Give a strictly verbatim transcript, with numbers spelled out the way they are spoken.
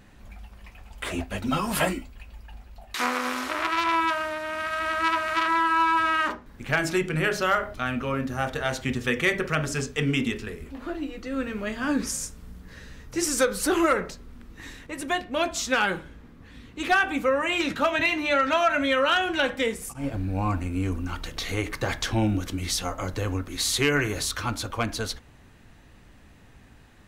Keep it moving. You can't sleep in here, sir. I'm going to have to ask you to vacate the premises immediately. What are you doing in my house? This is absurd. It's a bit much now. You can't be for real coming in here and ordering me around like this. I am warning you not to take that tone with me, sir, or there will be serious consequences.